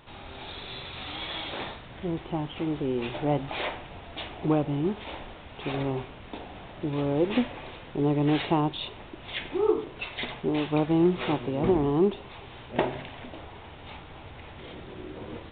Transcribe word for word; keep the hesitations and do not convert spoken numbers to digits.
And attaching the red webbing to the wood, and they're going to attach the webbing at the other end.